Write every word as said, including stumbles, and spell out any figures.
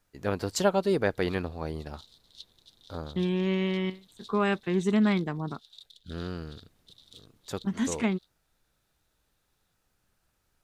でもどちらかといえばやっぱ犬の方がいいな。うん。ええ、そこはやっぱ譲れないんだ、まだ。うん。ちょっまあ、確と、かに